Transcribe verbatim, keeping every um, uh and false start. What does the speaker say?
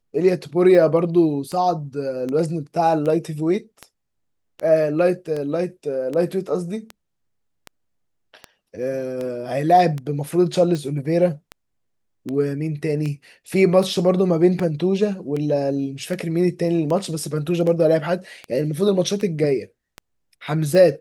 إيليا توبوريا برضو صعد آه، الوزن بتاع اللايت هيفي ويت، آه اللايت آه، لايت آه، لايت ويت قصدي. آه هيلاعب المفروض تشارلز اوليفيرا. ومين تاني في ماتش برضو ما بين بانتوجا ولا مش فاكر مين التاني الماتش، بس بانتوجا برضو هيلاعب حد. يعني المفروض الماتشات الجايه حمزات